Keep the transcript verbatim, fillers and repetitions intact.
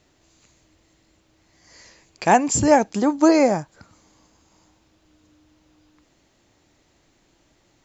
концерт любэ